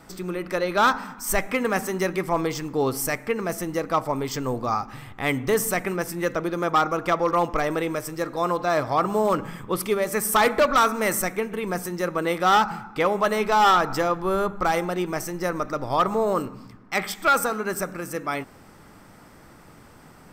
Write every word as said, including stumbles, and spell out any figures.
Stimulate करेगा second messenger के formation को, सेकंड मैसेंजर का फॉर्मेशन होगा। एंड दिस सेकंड मैसेंजर, तभी तो मैं बार बार क्या बोल रहा हूं, प्राइमरी मैसेंजर कौन होता है, हार्मोन। उसकी वजह से साइटोप्लाज्म में सेकेंडरी मैसेंजर बनेगा। क्यों बनेगा, जब प्राइमरी मैसेंजर मतलब हार्मोन एक्स्ट्रा सेलुलर रिसेप्टर से बाइंड